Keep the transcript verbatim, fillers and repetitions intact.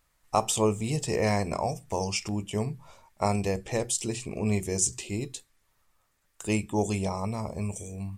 absolvierte er ein Aufbaustudium an der Päpstlichen Universität Gregoriana in Rom.